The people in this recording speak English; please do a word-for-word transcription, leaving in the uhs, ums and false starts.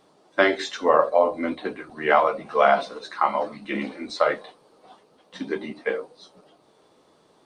Thanks to our augmented reality glasses, comma, we gain insight to the details.